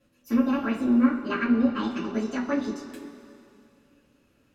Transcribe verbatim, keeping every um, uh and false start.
Son intérêt pour le cinéma l'a amené à être un compositeur prolifique.